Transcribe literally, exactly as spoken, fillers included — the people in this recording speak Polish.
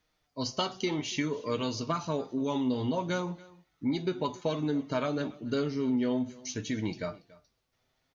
Ostatkiem sił rozwahał ułomną nogę, niby potwornym taranem uderzył nią w przeciwnika.